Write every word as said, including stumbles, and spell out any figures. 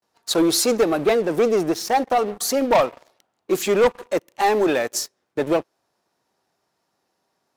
So you see them again, David is the central symbol. If you look at amulets that were